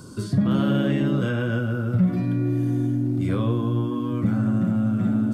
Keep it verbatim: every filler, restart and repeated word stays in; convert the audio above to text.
Smile out your